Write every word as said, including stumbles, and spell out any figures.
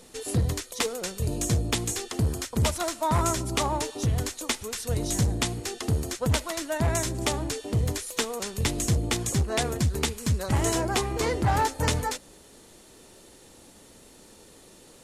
century. For so long, all gentle persuasion. What have we learned from history? Apparently nothing. Apparently nothing.